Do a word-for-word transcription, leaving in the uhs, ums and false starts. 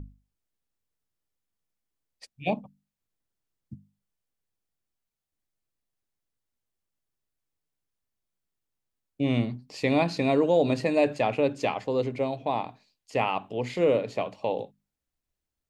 Siap.嗯，行啊，行啊。如果我们现在假设甲说的是真话，甲不是小偷，